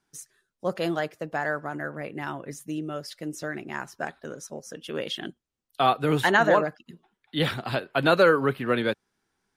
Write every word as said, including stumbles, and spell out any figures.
looking like the better runner right now is the most concerning aspect of this whole situation. Uh, there was another one, rookie. Yeah, another rookie running back